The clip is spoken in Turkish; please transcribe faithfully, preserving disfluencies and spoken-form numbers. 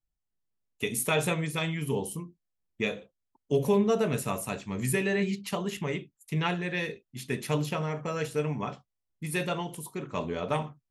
Ya istersen vizen yüz olsun. Ya o konuda da mesela saçma. Vizelere hiç çalışmayıp finallere işte çalışan arkadaşlarım var. Vizeden otuz kırk alıyor adam.